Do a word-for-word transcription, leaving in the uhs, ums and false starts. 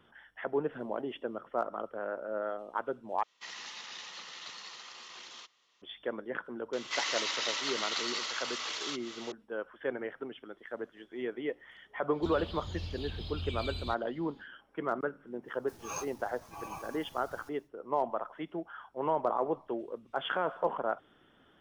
نحبوا نفهموا علاش تم اخفاء معناتها عدد معين باش يكمل يخدم. لو كانت تحكي على الشفافيه معناتها هي انتخابات جزئيه يلزم ولد فوسانه ما يخدمش في الانتخابات الجزئيه هذه. نحب نقولوا علاش ما خصيتش الناس الكل كما عملت مع العيون وكما عملت في الانتخابات الجزئيه نتاع حزب التلميذ. علاش معناتها خذيت نومبر قصيته ونومبر عوضته باشخاص اخرى